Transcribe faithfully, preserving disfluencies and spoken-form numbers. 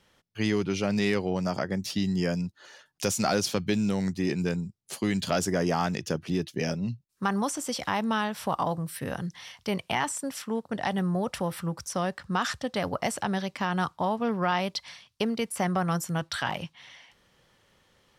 Rio de Janeiro nach Argentinien. Das sind alles Verbindungen, die in den frühen dreißiger Jahren etabliert werden. Man muss es sich einmal vor Augen führen. Den ersten Flug mit einem Motorflugzeug machte der U S-Amerikaner Orville Wright im Dezember neunzehnhundertdrei.